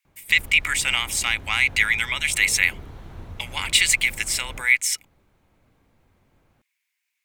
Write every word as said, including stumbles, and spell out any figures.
fifty percent off site-wide during their Mother's Day sale. A watch is a gift that celebrates